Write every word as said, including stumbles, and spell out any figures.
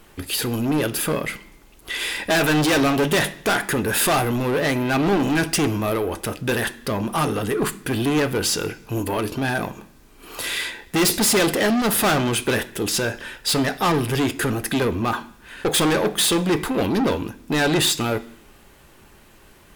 tron medför. Även gällande detta kunde farmor ägna många timmar åt att berätta om alla de upplevelser hon varit med om. Det är speciellt en av farmors berättelser som jag aldrig kunnat glömma och som jag också blir påmind om när jag lyssnar